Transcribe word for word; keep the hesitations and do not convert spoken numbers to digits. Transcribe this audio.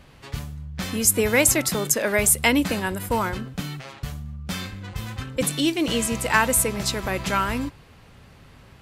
Use the eraser tool to erase anything on the form. It's even easy to add a signature by drawing,